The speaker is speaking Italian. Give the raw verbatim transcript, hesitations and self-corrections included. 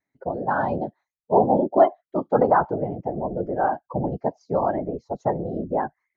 online, ovunque, tutto legato ovviamente al mondo della comunicazione, dei social media,